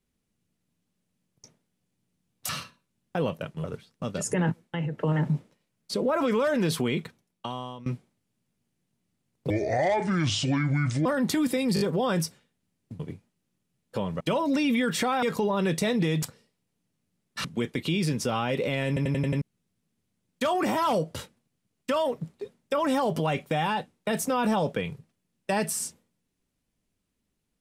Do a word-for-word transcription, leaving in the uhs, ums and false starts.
I love that movie. Brothers. Love that. Just gonna hold my hippo now. So what have we learned this week? Um, well, obviously we've learned two things at once. Don't leave your child vehicle unattended with the keys inside, and don't help. Don't don't help like that. That's not helping. That's